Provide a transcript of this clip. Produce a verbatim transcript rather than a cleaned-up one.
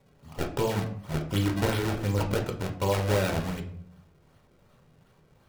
о том, и даже если мы это предполагаем, мы